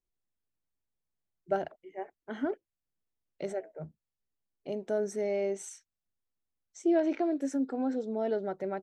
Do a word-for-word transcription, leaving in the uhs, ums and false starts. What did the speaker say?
Va- esa- Ajá, exacto. Entonces, sí, básicamente son como esos modelos matemáticos